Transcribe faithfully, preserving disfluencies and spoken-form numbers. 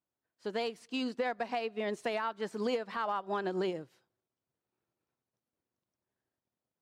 So they excuse their behavior and say, I'll just live how I want to live.